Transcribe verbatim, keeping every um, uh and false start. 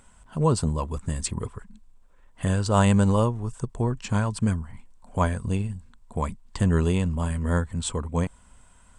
I was in love with Nancy Rufford, as I am in love with the poor child's memory, quietly and quite tenderly in my American sort of way.